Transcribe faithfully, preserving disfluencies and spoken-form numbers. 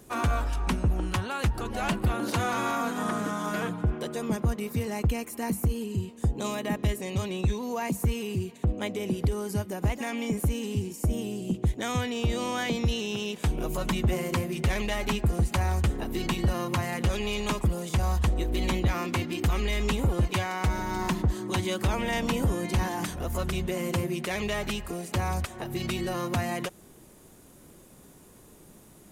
Ninguna en la disco te alcanza. Touch on my body feel like ecstasy. No other person, only you I see. My daily dose of the vitamin C, C. Now only you I need. Off of the bed every time that it goes down. I feel the love, why I don't need no closure. You feeling down, baby, come let me hold ya. Would you come let me hold ya? Off of the bed every time that it goes down. I feel the love, why I don't